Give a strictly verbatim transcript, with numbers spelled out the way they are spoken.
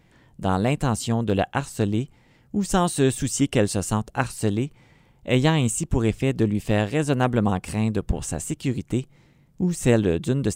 dans l'intention de la harceler ou sans se soucier qu'elle se sente harcelée, ayant ainsi pour effet de lui faire raisonnablement craindre pour sa sécurité ou celle d'une de